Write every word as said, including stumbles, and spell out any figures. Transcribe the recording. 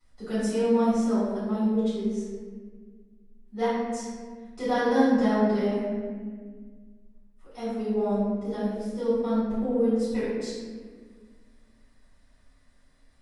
to conceal myself and my riches. That did I learn down there. For every one did I still find poor in spirit,